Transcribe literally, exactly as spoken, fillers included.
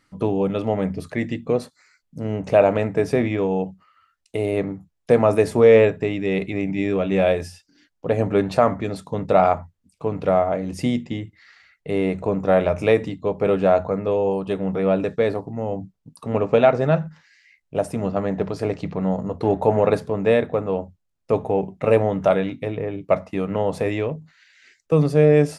tuvo en los momentos críticos. Mm, claramente se vio eh, temas de suerte y de, y de individualidades, por ejemplo, en Champions contra, contra el City, eh, contra el Atlético, pero ya cuando llegó un rival de peso como, como lo fue el Arsenal, lastimosamente pues el equipo no, no tuvo cómo responder. Cuando tocó remontar el, el, el partido no se dio. Entonces,